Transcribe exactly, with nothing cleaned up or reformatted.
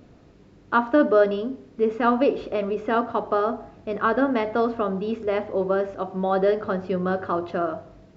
after burning they salvage and resell copper and other metals from these leftovers of modern consumer culture